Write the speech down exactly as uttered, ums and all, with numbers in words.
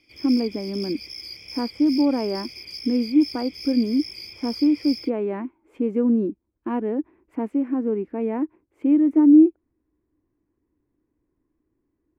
सामलायजायोमोन। सासे बराया नैजि पाइकफोरनि, सासे सैकियाया सेजौनि आरो सासे हाजरिकाया से रोजानि